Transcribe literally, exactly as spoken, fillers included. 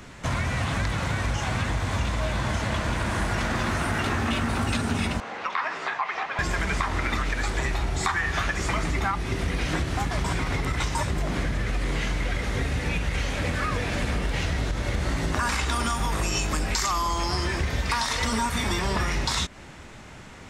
I don't know what we went wrong. I do not remember.